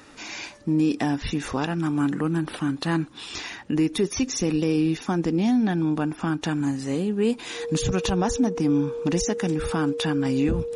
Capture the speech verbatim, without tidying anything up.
ny fivoarana manoloana ny fahantrana. Dia toetsika izay ilay fandinihana ny momba ny fahantrana izay hoe ny soratra masina dia miresaka ny fahantrana io.